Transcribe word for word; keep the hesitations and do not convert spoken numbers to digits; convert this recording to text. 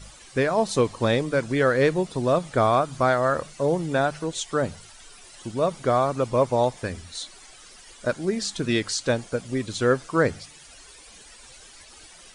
They also claim that we are able to love God by our own natural strength, to love God above all things, at least to the extent that we deserve grace.